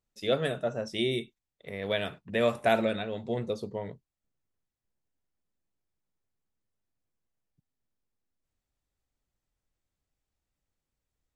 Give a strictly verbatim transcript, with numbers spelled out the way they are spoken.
Si vos me notás así, eh, bueno, debo estarlo en algún punto, supongo.